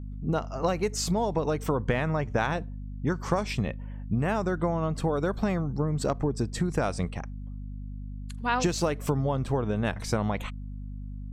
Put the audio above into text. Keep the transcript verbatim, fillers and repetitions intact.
No, like, it's small, but like for a band like that, you're crushing it. Now they're going on tour. They're playing rooms upwards of two thousand cap. Wow. Just like from one tour to the next. And I'm like,